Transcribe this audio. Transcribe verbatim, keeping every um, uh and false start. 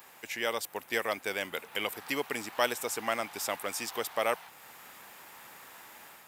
ocho yardas por tierra ante Denver. El objetivo principal esta semana ante San Francisco es parar